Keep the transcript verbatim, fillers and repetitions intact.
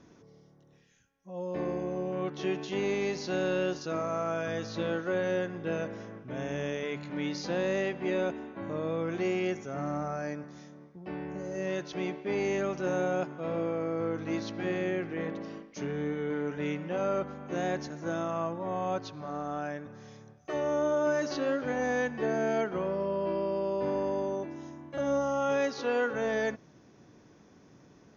Oh, to Jesus I surrender, make me Saviour, wholly thine. Let me feel the Holy Spirit, truly know that thou art mine. I surrender all, I surrender